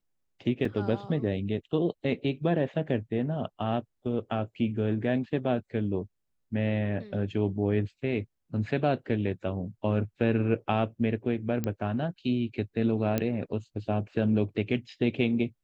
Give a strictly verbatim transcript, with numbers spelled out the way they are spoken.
ठीक है, तो बस में हाँ। जाएंगे तो ए, एक बार ऐसा करते हैं ना। आप आपकी गर्ल गैंग से बात कर लो, मैं अ, हम्म। जो बॉयज थे उनसे बात कर लेता हूँ, और फिर आप मेरे को एक बार बताना कि कितने लोग आ रहे हैं, उस हिसाब से हम लोग टिकट्स देखेंगे।